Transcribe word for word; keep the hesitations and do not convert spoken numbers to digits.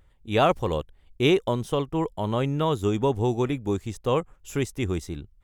ইয়াৰ ফলত এই অঞ্চলটোৰ অনন্য জৈৱভৌগোলিক বৈশিষ্ট্যৰ সৃষ্টি হৈছিল।